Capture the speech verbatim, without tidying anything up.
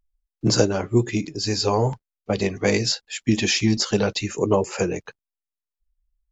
In seiner Rookie-Saison bei den Rays spielte Shields relativ unauffällig.